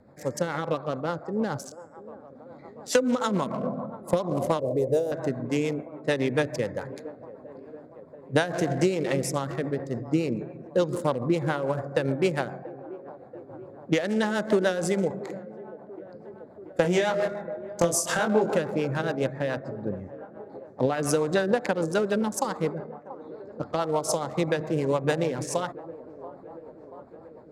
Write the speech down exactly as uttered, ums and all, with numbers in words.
قطاع رقبات الناس. ثم أمر: فاظفر بذات الدين تربت يداك. ذات الدين أي صاحبة الدين، اظفر بها واهتم بها، لأنها تلازمك، فهي تصحبك في هذه الحياة الدنيا. الله عز وجل ذكر الزوجة أنها صاحبة، فقال: وصاحبته وبنيه. الصاحب